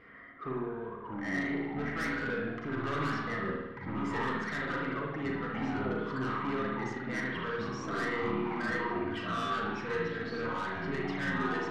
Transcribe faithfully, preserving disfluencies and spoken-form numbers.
who, referring to the, to the bonus family, he said it's kind of like an opiate for people who feel like disadvantaged by their society, medically, jobs, et cetera, et cetera. So they turn to this